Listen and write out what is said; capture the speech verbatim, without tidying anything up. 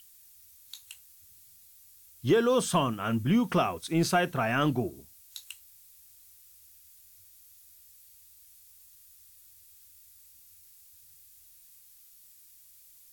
Yellow sun and blue clouds inside triangle.